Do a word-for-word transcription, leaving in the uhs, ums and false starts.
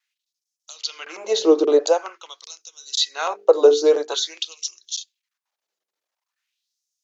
Els amerindis l'utilitzaven com a planta medicinal per les irritacions dels ulls.